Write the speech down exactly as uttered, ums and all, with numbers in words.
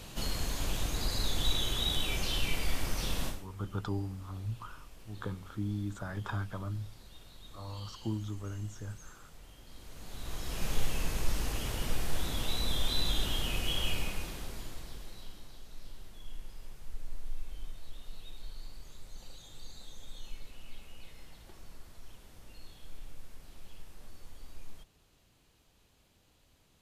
وبيت باتوم، وكان في ساعتها كمان اه سكولز وفالنسيا.